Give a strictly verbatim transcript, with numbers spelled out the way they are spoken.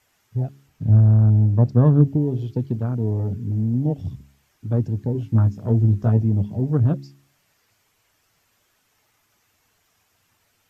Ja. Ehm, wat wel heel cool is, is dat je daardoor nog betere keuzes maakt over de tijd die je nog over hebt.